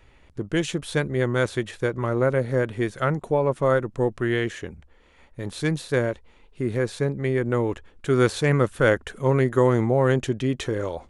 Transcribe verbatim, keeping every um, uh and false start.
The bishop sent me a message that my letter had his unqualified approbation, and since that he has sent me a note to the same effect, only going more into detail.